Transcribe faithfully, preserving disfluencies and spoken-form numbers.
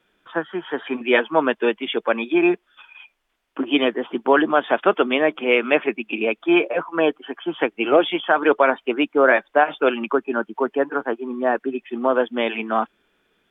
σε συνδυασμό με το ετήσιο πανηγύρι που γίνεται στην πόλη μας αυτό το μήνα και μέχρι την Κυριακή έχουμε τις εξής εκδηλώσεις. Αύριο Παρασκευή και ώρα επτά στο Ελληνικό Κοινοτικό Κέντρο θα γίνει μια επίδειξη μόδας με ελληνοαφρικανικά